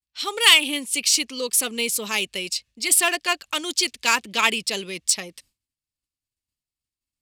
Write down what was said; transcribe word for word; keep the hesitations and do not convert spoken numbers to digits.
हमरा एहन शिक्षित लोकसभ नहि सोहाइत अछि जे सड़कक अनुचित कात गाड़ी चलबैत छथि।